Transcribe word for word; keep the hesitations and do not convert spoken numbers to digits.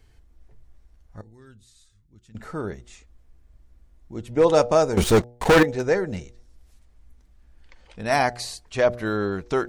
are words which encourage, which build up others according to their need. In Acts chapter thirteen,